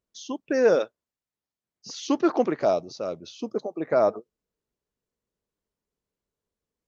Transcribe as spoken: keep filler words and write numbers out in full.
super, super complicado, sabe? Super complicado.